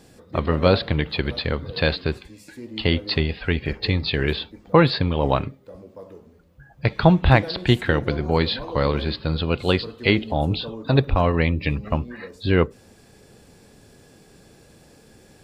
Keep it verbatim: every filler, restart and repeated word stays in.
of reverse conductivity of the tested K T three fifteen series or a similar one. A compact speaker with a voice coil resistance of at least eight ohms and a power ranging from zero